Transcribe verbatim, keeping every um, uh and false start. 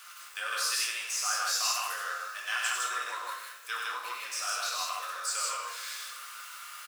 they're sitting inside of software, and that's where they work. They're working inside of software. And so